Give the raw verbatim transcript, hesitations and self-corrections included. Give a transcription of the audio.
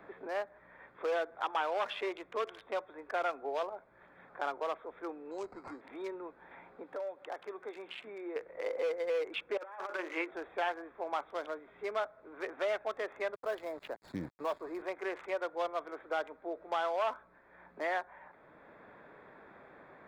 né? Foi a, a maior cheia de todos os tempos em Carangola. Carangola sofreu muito, Divino. Então, aquilo que a gente é, é, esperava das redes sociais, das informações lá de cima, vem acontecendo para a gente. Sim. O nosso rio vem crescendo agora numa velocidade um pouco maior, né?